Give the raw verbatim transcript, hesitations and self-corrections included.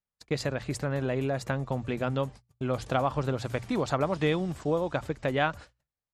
que se registran en la isla están complicando los trabajos de los efectivos. Hablamos de un fuego que afecta ya